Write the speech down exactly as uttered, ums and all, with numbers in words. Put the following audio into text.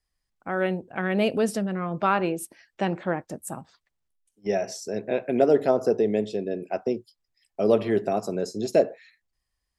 our, in, our innate wisdom in our own bodies then correct itself. Yes. And another concept they mentioned, and I think I would love to hear your thoughts on this, and just that